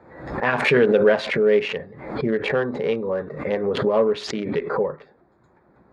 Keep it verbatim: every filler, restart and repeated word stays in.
After the Restoration, he returned to England and was well received at court.